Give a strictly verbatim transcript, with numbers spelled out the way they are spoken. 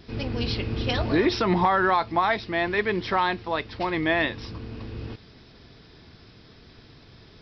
I think we should kill him. These are some hard rock mice, man. They've been trying for like twenty minutes.